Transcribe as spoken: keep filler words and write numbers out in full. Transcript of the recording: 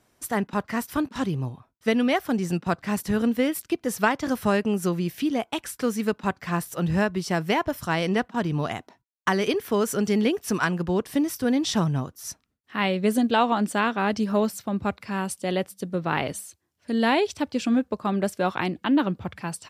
ist ein Podcast von Podimo. Wenn du mehr von diesem Podcast hören willst, gibt es weitere Folgen sowie viele exklusive Podcasts und Hörbücher werbefrei in der Podimo-App. Alle Infos und den Link zum Angebot findest du in den Shownotes. Hi, wir sind Laura und Sarah, die Hosts vom Podcast Der letzte Beweis. Vielleicht habt ihr schon mitbekommen, dass wir auch einen anderen Podcast